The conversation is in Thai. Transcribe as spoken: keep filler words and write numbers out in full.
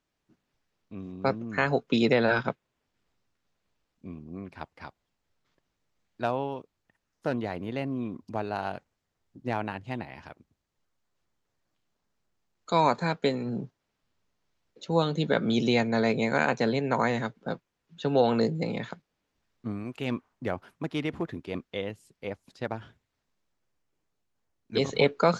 อืก็มห้าหกปีได้แล้วครับอืมครับครับแล้วส่วนใหญ่นี่เล่นวันละยาวนานแค่ไหนอะครับก็ถ้าเป็นช่วงที่แบบมีเรียนอะไรเงี้ยก็อาจจะเล่นน้อยครับแบบชั่วโมงหนึ่งอย่างเงี้ยครับอืมเกมเดี๋ยวเมื่อกี้ได้พูดถึงเกม เอส เอฟ ใช่ปะหรือว่าพูด เอส เอฟ ก็